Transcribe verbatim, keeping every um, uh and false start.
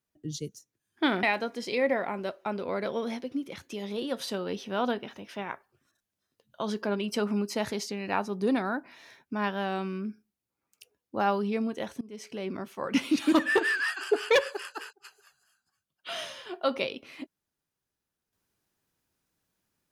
zit. Hm, ja, dat is eerder aan de, aan de orde. Al heb ik niet echt diarree of zo, weet je wel. Dat ik echt denk van ja, als ik er dan iets over moet zeggen, is het inderdaad wel dunner. Maar um, wauw, hier moet echt een disclaimer voor. Oké. Okay.